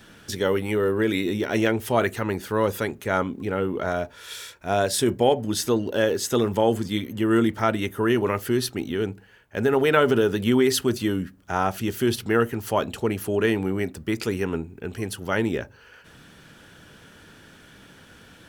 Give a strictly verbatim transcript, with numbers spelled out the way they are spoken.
ago when you were really a young fighter coming through, I think um, you know uh, uh, Sir Bob was still uh, still involved with you, your early part of your career when I first met you, and and then I went over to the U S with you uh, for your first American fight in twenty fourteen. We went to Bethlehem in, in Pennsylvania.